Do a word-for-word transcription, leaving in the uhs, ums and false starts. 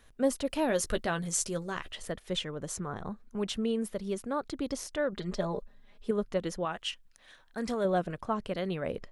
Mister Karras put down his steel latch, said Fisher with a smile, which means that he is not to be disturbed until... He looked at his watch. Until eleven o'clock at any rate.